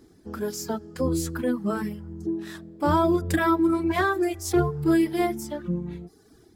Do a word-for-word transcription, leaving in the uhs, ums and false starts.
красоту скрывает. По утрам румяный теплый ветер